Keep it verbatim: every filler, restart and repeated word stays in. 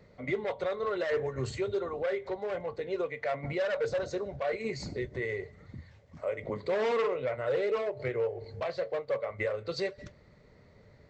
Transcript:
también mostrándonos la evolución del Uruguay, cómo hemos tenido que cambiar a pesar de ser un país este, agricultor, ganadero, pero vaya cuánto ha cambiado. Entonces,